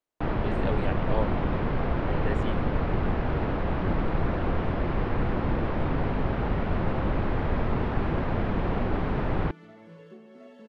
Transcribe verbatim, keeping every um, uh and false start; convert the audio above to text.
لذيذ قوي يعني. اه لذيذ.